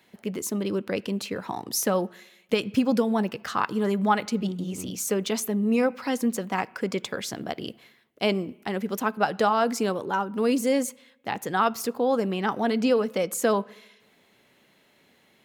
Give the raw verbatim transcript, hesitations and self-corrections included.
that somebody would break into your home. So they, people don't want to get caught. You know, they want it to be mm-hmm. easy. So just the mere presence of that could deter somebody. And I know people talk about dogs, you know, but loud noises, that's an obstacle. They may not want to deal with it. So